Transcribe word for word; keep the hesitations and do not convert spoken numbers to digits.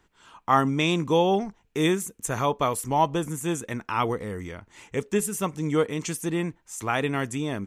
Our main goal is to help out small businesses in our area. If this is something you're interested in, slide in our D Ms.